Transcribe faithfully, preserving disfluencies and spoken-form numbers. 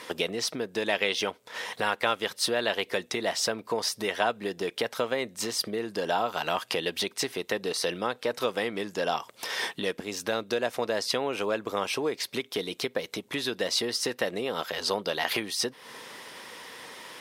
organismes de la région. L'encan virtuel a récolté la somme considérable de quatre-vingt-dix mille dollars alors que l'objectif était de seulement quatre-vingt mille dollars. Le président de la Fondation, Joël Branchot, explique que l'équipe a été plus audacieuse cette année en raison de la réussite.